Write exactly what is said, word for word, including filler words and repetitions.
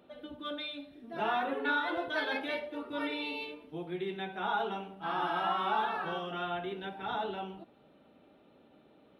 దారుణాలు తలకెత్తుకుని పొగిడిన కాలం ఆ పోరాడిన కాలం